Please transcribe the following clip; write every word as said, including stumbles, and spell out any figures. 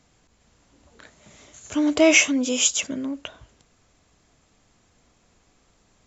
промотай еще на десять минут